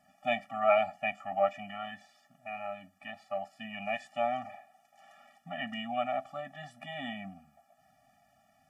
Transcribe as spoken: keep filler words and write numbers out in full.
thanks for uh, thanks for watching, guys. And I guess I'll see you next time. Maybe when I play this game.